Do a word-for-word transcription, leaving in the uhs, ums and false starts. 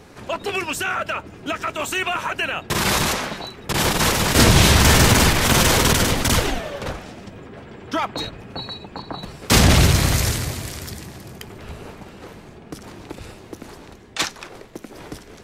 اطلب المساعدة! لقد أصيب أحدنا! Dropped him!